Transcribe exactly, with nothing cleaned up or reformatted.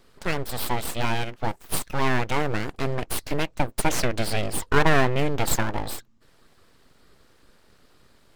sometimes associated with scleroderma and mixed connective tissue disease, autoimmune disorders.